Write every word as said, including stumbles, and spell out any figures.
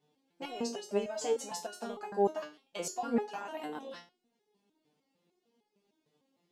neljästoista seitsemästoista lokakuuta Espoon Metro Areenalla.